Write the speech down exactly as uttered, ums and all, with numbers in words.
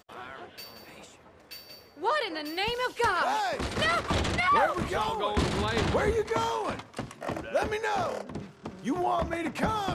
What in the name of God? Hey! No! No! Where are we going? Where are you going? Let me know. You want me to come?